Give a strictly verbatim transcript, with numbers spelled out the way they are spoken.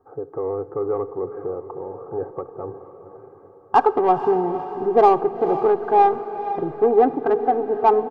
Je to, je to ďaleko lepšie ako nespať tam. Ako to vlastne vyzeralo, keď ste do Turecka prišli? Viem si predstaviť, že tam